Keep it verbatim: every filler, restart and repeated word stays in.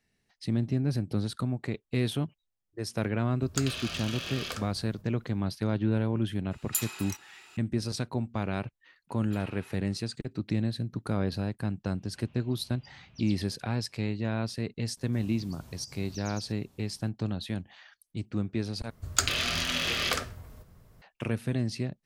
¿Sí me entiendes? Entonces como que eso de estar grabándote y escuchándote va a ser de lo que más te va a ayudar a evolucionar porque tú empiezas a comparar con las referencias que tú tienes en tu cabeza de cantantes que te gustan y dices, ah, es que ella hace este melisma, es que ella hace esta entonación y tú empiezas a referencia